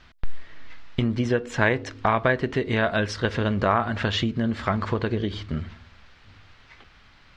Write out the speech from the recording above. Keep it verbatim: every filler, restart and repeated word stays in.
In dieser Zeit arbeitete er als Referendar an verschiedenen Frankfurter Gerichten.